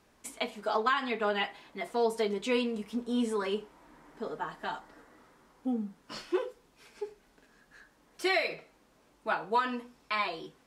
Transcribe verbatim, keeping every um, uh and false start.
If you've got a lanyard on it and it falls down the drain, you can easily pull it back up. Boom. Two. Well, one A.